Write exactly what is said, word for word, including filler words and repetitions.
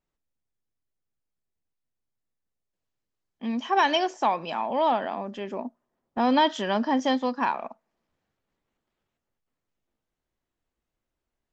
嗯，他把那个扫描了，然后这种，然后那只能看线索卡了。